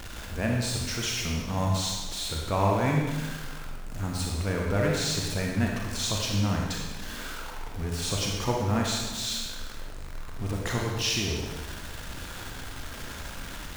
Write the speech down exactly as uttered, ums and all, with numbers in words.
Then Sir Tristram asked Sir Gawain and Sir Bleoberis if they met with such a knight, with such a cognisance, with a covered shield.